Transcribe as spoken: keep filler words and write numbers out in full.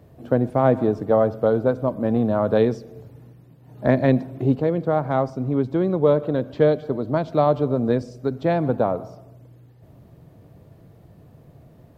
twenty-five years ago, I suppose. That's not many nowadays. And, and he came into our house, and he was doing the work in a church that was much larger than this, that Jamva does.